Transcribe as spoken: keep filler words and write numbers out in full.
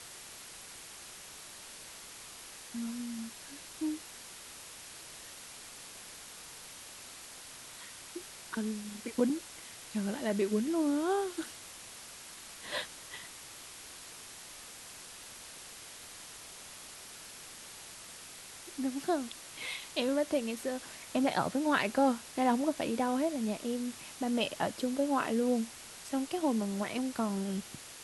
Còn bị quấn, trở lại là bị quấn luôn á. Đúng rồi. Em mới thì ngày xưa em lại ở với ngoại cơ, nên là không có phải đi đâu hết, là nhà em ba mẹ ở chung với ngoại luôn. Xong cái hồi mà ngoại em còn